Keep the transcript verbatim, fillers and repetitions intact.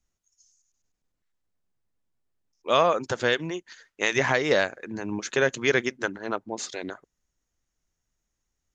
اه انت فاهمني. يعني دي حقيقة ان المشكلة كبيرة جدا هنا في مصر هنا.